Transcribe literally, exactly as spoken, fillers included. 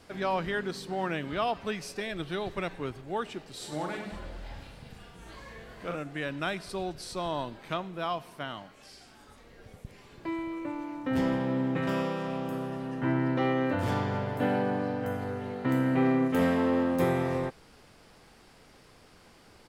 Have y'all here this morning? We all please stand as we open up with worship this morning. Going to be a nice old song, Come Thou Fount.